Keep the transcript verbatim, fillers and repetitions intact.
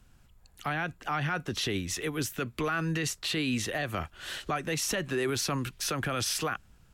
I had I had the cheese. It was the blandest cheese ever. Like, they said that it was some, some kind of slap